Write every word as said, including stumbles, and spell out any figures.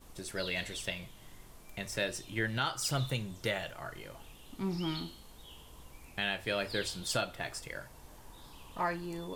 which is really interesting, and says, "You're not something dead, are you?" Mm-hmm. And I feel like there's some subtext here. Are you